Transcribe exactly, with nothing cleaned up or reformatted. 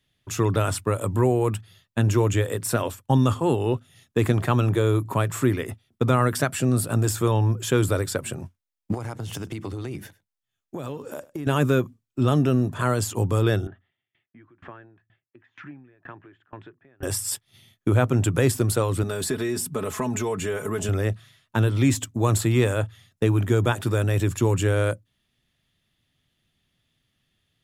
cultural diaspora abroad and Georgia itself. On the whole, they can come and go quite freely, but there are exceptions, and this film shows that exception. What happens to the people who leave? Well, uh, in either London, Paris, or Berlin, you could find extremely accomplished concert pianists who happen to base themselves in those cities but are from Georgia originally, and at least once a year they would go back to their native Georgia